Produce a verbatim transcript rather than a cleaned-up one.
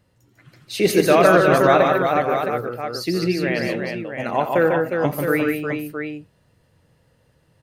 She is the daughter of erotic photographer Susie Randall and author Humphrey